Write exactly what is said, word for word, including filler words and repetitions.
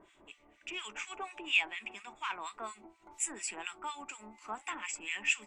只有初中毕业文凭的华罗庚自学了高中和大学数